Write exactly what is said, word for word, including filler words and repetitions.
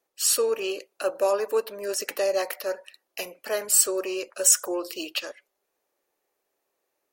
Suri, a Bollywood music director, and Prem Suri, a school teacher.